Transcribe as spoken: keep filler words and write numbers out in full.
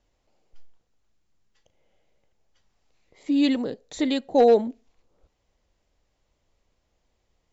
фильмы целиком